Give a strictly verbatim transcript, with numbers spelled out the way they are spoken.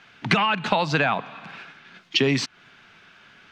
God calls it out. Jason.